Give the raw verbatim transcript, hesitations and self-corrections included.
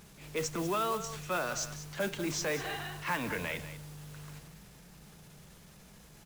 It's the world's first totally safe hand grenade.